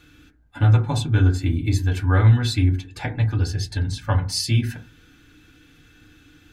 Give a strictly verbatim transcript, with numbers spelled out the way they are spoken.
Another possibility is that Rome received technical assistance from its sea